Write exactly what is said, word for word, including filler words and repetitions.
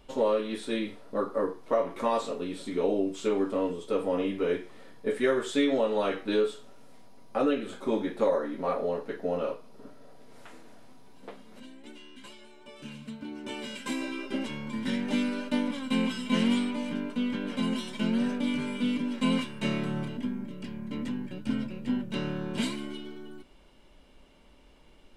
Well, you see, or, or probably constantly, you see old Silvertones and stuff on eBay. If you ever see one like this, I think it's a cool guitar. You might want to pick one up.